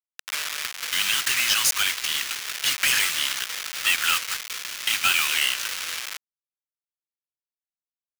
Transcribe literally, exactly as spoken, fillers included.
Une intelligence collective qui pérennise, développe et valorise.